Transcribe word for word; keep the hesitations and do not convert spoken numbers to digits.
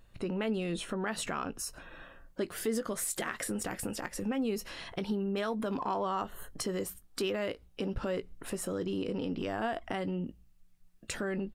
menus from restaurants, like physical stacks and stacks and stacks of menus, and he mailed them all off to this data input facility in India and turned